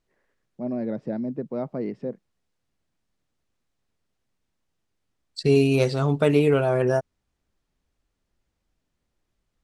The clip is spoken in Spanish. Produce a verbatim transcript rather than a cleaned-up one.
bueno, desgraciadamente pueda fallecer. Sí, eso es un peligro, la verdad.